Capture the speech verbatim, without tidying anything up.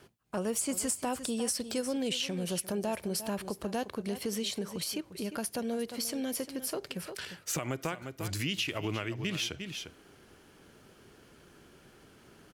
Але всі ці ставки є суттєво нижчими за стандартну ставку податку для фізичних осіб, яка становить вісімнадцять відсотків. Саме так, вдвічі або навіть більше.